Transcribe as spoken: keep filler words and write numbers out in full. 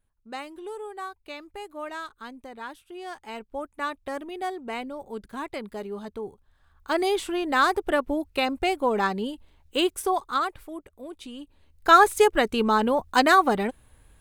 બેંગલુરુના કેમ્પેગૌડા આંતરરાષ્ટ્રીય એરપોર્ટના ટર્મિનલ બેનું ઉદ્ઘાટન કર્યું હતું અને શ્રી નાદપ્રભુ કેમ્પેગૌડાની એકસો આઠ ફૂટ ઊંચી કાંસ્ય પ્રતિમાનું અનાવરણ